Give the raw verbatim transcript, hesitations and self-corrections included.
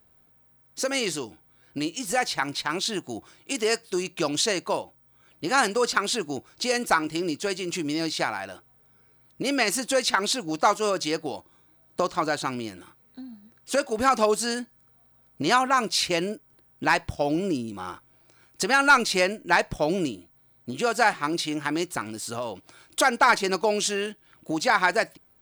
什么意思？你一直在抢强势股，一直在堆强势股。你看很多强势股今天涨停，你追进去，明天就下来了。你每次追强势股，到最后结果都套在上面了。嗯，所以股票投资，你要让钱来捧你嘛？怎么样让钱来捧你？你就要在行情还没涨的时候，赚大钱的公司股价还在